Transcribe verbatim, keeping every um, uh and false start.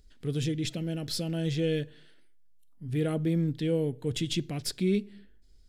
Protože když tam je napsané, že vyrábím tyjo, kočičí packy